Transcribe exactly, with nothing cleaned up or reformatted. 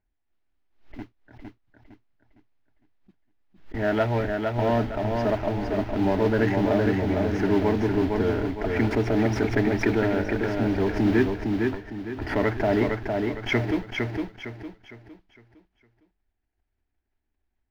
يا لهوي يا لهوي. اه ده بصراحة بصراحة الموضوع ده رخم ده رخم بس هو برضه كنت في مسلسل نفس الفكرة كده كده اسمه ذا ووكينج ديد. اتفرجت عليه اتفرجت عليه شفته شفته شفته شفته شفته